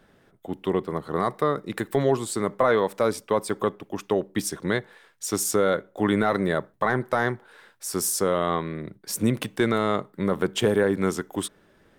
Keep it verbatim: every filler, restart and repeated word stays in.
културата на храната и какво може да се направи в тази ситуация, която току-що описахме, с а, кулинарния прайм тайм, с а, снимките на, на вечеря и на закуска.